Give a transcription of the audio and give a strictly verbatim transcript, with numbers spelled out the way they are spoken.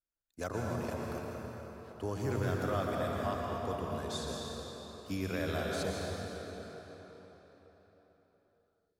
Ja Rumoniakka, tuo hirveän traaginen hahmo kotuneissa, kiireellään se